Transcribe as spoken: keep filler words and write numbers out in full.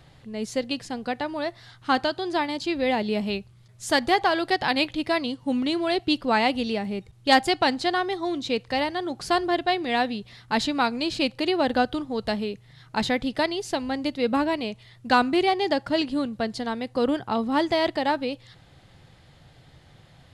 नैसर्गिक संकटामुळे हातातून जाण्याची वेळ आली आहे। सध्या तालुक्यात अनेक ठिकाणी हुमणीमुळे पीक वाया गेली आहेत। याचे पंचनामे होऊन शेतकऱ्यांना नुकसान भरपाई मिळावी अशी मागणी शेतकरी वर्गातून होत आहे। अशा ठिकाणी संबंधित विभागाने गांभीर्याने दखल घेऊन पंचनामे करून अहवाल तयार करावे